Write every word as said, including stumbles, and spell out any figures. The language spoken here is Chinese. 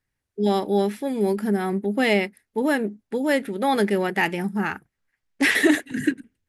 我我父母可能不会不会不会主动的给我打电话。